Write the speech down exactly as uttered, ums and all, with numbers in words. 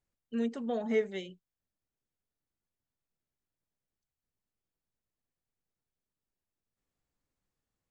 Muito bom rever.